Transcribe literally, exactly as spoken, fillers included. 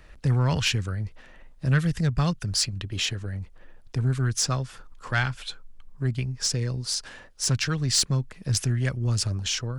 They were all shivering, and everything about them seemed to be shivering. The river itself, craft, rigging, sails, such early smoke as there yet was on the shore.